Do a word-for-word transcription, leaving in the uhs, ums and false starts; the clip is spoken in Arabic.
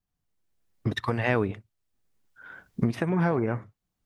بتكون هاوية. بيسموها هاوية.